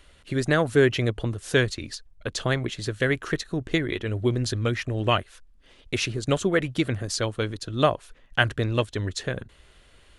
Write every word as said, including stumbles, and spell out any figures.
He was now verging upon the thirties, a time which is a very critical period in a woman's emotional life, if she has not already given herself over to love and been loved in return.